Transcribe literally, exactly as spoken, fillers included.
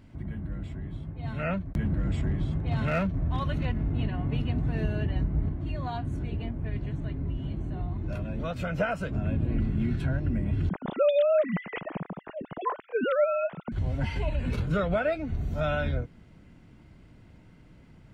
The good groceries. Yeah. Huh? Good groceries. Yeah. Huh? All the good, you know, vegan food, and he loves vegan food just like me, so. That I, well, that's fantastic. That I do. You turned me. Is there a wedding? Uh,